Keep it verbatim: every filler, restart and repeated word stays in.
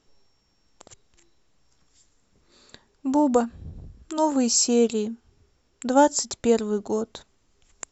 буба новые серии двадцать первый год